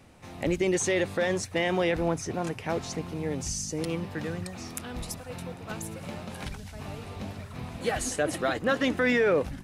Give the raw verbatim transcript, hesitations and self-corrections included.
Anything to say to friends, family, everyone sitting on the couch thinking you're insane for doing this? Um, just what I told the last video. Um, if I die, you can... Yes, that's right. Nothing for you.